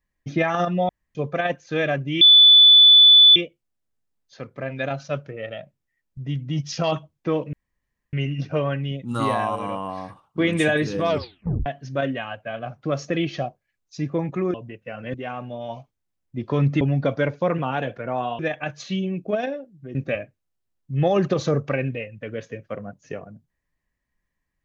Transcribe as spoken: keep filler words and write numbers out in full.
chiamo, il suo prezzo era di, sorprenderà sapere, di diciotto milioni no, di euro. Quindi la risposta è sbagliata. La tua striscia si conclude, obiettivamente vediamo di continuare comunque a performare, però a cinque, molto sorprendente questa informazione.